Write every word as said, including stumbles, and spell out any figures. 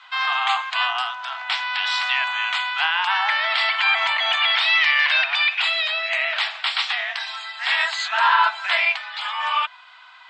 This life ain't